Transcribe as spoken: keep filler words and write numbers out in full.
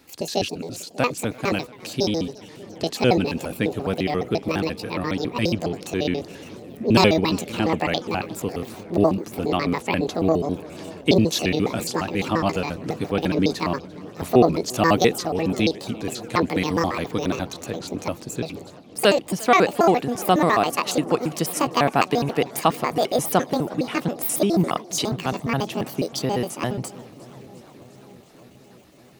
decisions. That's the kind of key determinant, I think, of whether you're a good manager. Are you able to know when to calibrate that sort of warmth and unfrontal into a slightly harder, look, if we're going to meet our performance targets or indeed keep this company alive, we're going to have to take some tough decisions. So to throw it forward and summarise actually what you've just said there about being a bit tougher, is something that we haven't seen much in kind of management features and